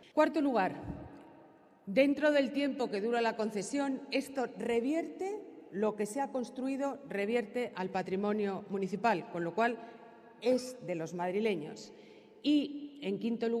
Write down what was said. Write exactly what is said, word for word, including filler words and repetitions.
Cuarto lugar, dentro del tiempo que dura la concesión, esto revierte, lo que se ha construido revierte al patrimonio municipal, con lo cual es de los madrileños. Y, en quinto lugar,